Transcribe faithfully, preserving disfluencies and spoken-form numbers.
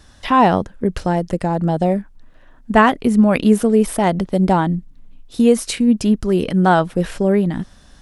"Child," replied the godmother, "that is more easily said than done. He is too deeply in love with Florina."